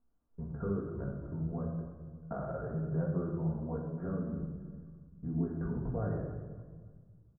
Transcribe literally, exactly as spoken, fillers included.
encouragement to what uh, endeavors, on what journey you wish to apply it.